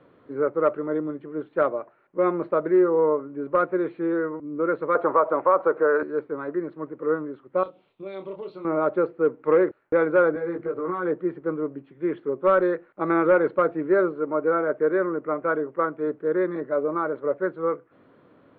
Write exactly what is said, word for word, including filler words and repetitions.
Legislatura Primăriei Municipiului Suceava. Vom stabili o dezbatere și doresc să facem față în față, că este mai bine, sunt multe probleme discutate. Noi am propus în acest proiect realizarea de arei pedonale, piste pentru bicicliști și trotuare, amenajarea spații verzi, modelarea terenului, plantare cu plante perene, gazonarea suprafețelor.